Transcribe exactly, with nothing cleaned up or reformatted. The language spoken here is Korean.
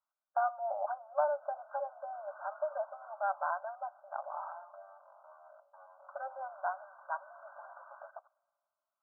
나 뭐 한 이만 원짜리 사는데 담배 매도료가 만 얼마씩 나와. 그러면 나는 남는 게 뭐 있는 거야?